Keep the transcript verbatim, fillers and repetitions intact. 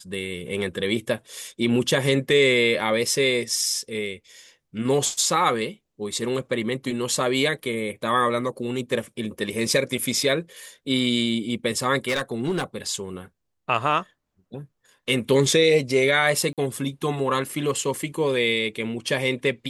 de, en entrevistas y mucha gente a veces eh, no sabe o hicieron un experimento y no sabían que estaban hablando con una inter- inteligencia artificial y, y pensaban que era con una persona. Ajá. ¿No? Entonces llega ese conflicto moral filosófico de que mucha gente